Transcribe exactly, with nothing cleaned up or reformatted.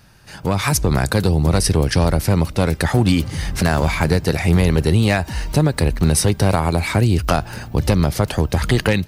وحسب ما أكده مراسل وجارة فام مختار الكحولي فإن وحدات الحماية المدنية تمكنت من السيطرة على الحريق، وتم فتح تحقيق